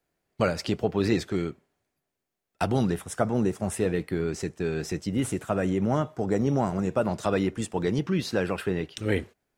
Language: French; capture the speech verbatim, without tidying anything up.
Voilà, ce qui est proposé, ce que abondent les, ce qu'abondent les Français avec euh, cette, euh, cette idée, c'est travailler moins pour gagner moins. On n'est pas dans travailler plus pour gagner plus, là, Georges Fenech. Oui.